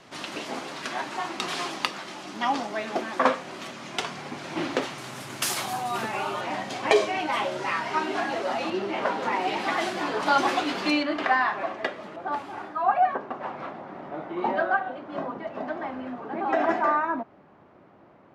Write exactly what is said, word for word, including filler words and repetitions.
nấu một quay luôn ha. Mấy cái này là không có nhiều ý nè, khỏe, tôm không có gì kia nữa chị ta. Tôm gói á. Nó có những cái chiên mùi chứ, nó này miên mùi nó thôi.